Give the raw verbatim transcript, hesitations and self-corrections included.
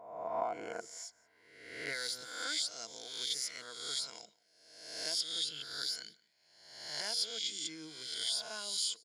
Oh, yes. There's the first level, which is interpersonal. That's person to person. That's what you do with your spouse